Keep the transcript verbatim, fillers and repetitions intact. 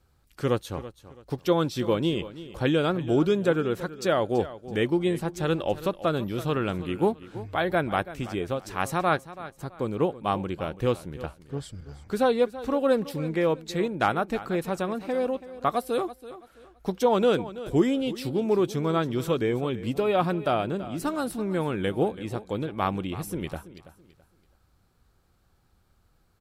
그렇죠. 국정원 직원이 관련한 모든 자료를 삭제하고 내국인 사찰은 없었다는 유서를 남기고 빨간 마티즈에서 자살학 사건으로 마무리가 되었습니다. 그렇습니다. 그 사이에 프로그램 중개업체인 나나테크의 사장은 해외로 나갔어요? 국정원은 고인이 죽음으로 증언한 유서 내용을 믿어야 한다는 이상한 성명을 내고 이 사건을 마무리했습니다.